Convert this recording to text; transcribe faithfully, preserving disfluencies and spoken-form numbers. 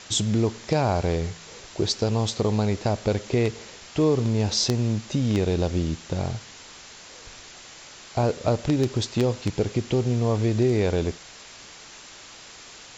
sbloccare questa nostra umanità perché torni a sentire la vita, a aprire questi occhi perché tornino a vedere le